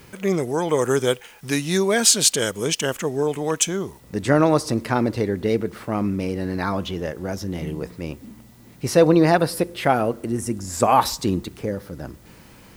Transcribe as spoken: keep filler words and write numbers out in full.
the world order that the U S established after World War Two. The journalist and commentator David Frum made an analogy that resonated with me. He said, when you have a sick child, it is exhausting to care for them.